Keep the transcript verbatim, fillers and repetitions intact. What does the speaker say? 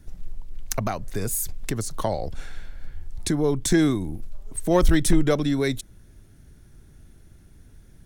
about this, give us a call. two oh two, four three two, W H